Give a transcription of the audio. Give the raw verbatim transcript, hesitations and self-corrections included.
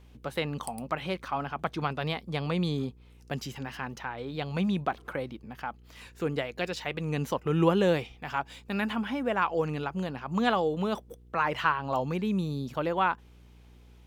เปอร์เซ็นต์ของประเทศเขานะครับปัจจุบันตอนนี้ยังไม่มีบัญชีธนาคารใช้ยังไม่มีบัตรเครดิตนะครับส่วนใหญ่ก็จะใช้เป็นเงินสดล้วนๆเลยนะครับดังนั้นทำให้เวลาโอนเงินรับเงินนะครับเมื่อเราเมื่อปลายทางเราไม่ได้มีเขาเรียกว่า